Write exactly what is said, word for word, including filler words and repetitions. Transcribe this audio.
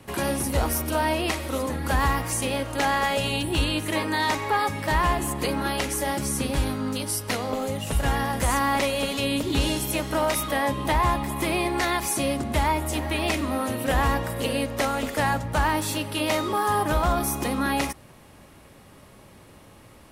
Звезд в твоих руках, все твои игры на показ. Ты моих совсем не стоишь фраз. Горели листья просто так, ты навсегда теперь мой враг. И только по щеке мороз, ты моих